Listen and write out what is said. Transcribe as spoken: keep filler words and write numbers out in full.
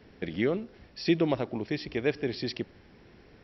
ενεργείων. Σύντομα θα ακολουθήσει και δεύτερη σύσκεψη